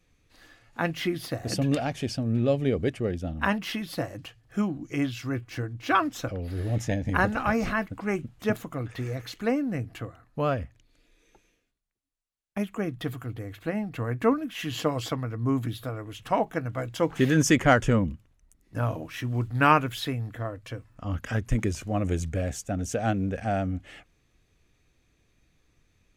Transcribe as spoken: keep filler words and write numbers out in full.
And she said... There's some, actually some lovely obituaries on him. And she said, who is Richard Johnson? Oh, we won't say anything And about I that. had great difficulty explaining to her. Why? I had great difficulty explaining to her. I don't think she saw some of the movies that I was talking about. So she didn't see Cartoon? No, she would not have seen Cartoon. Oh, I think it's one of his best. And, it's, and um,